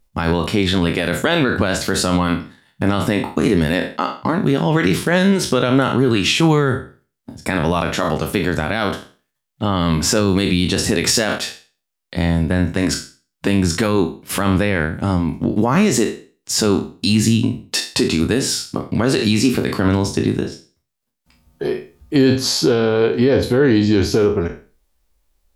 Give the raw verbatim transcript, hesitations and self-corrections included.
I will occasionally get a friend request for someone, and I'll think, wait a minute, aren't we already friends? But I'm not really sure. It's kind of a lot of trouble to figure that out. Um, so maybe you just hit accept, and then things things go from there. Um, why is it so easy t- to do this? Why is it easy for the criminals to do this? It's uh, yeah, it's very easy to set up an